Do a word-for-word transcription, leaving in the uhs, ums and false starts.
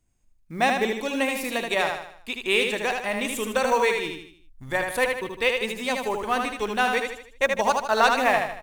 ਮੈਂ ਬਿਲਕੁਲ ਨਹੀਂ ਸੀ ਲੱਗਿਆ ਕਿ ਇਹ ਜਗ੍ਹਾ ਇੰਨੀ ਸੁੰਦਰ ਹੋਵੇਗੀ। ਵੈੱਬਸਾਈਟ ਉੱਤੇ ਇਸ ਦੀਆਂ ਫੋਟੋਆਂ ਦੀ ਤੁਲਨਾ ਵਿੱਚ ਇਹ ਬਹੁਤ ਅਲੱਗ ਹੈ।